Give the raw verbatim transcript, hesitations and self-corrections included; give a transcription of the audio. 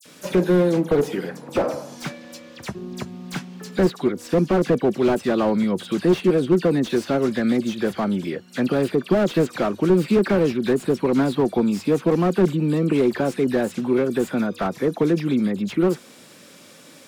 Cred împărțire. Da. Pe scurt, se împarte populația la o mie opt sute și rezultă necesarul de medici de familie. Pentru a efectua acest calcul, în fiecare județ se formează o comisie formată din membrii ai Casei de Asigurări de Sănătate, Colegiului Medicilor